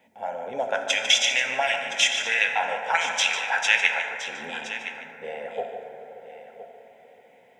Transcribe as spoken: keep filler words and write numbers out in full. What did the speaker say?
あの今からじゅうななねんまえに塾であのパンチを立ち上げた時に、えー